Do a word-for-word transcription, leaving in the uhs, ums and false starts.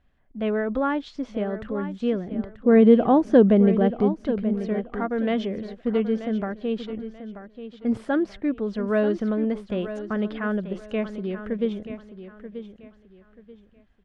They were obliged to sail towards Zealand, where it had also been neglected to concert proper measures for their disembarkation, and some scruples arose among the states on account of the scarcity of provisions.